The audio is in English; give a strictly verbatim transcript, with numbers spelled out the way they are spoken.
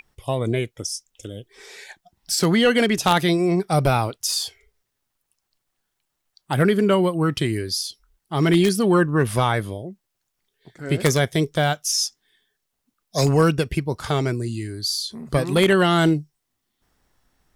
pollinate this today. So we are going to be talking about, I don't even know what word to use. I'm going to use the word revival okay. because I think that's a word that people commonly use. Mm-hmm. But later on,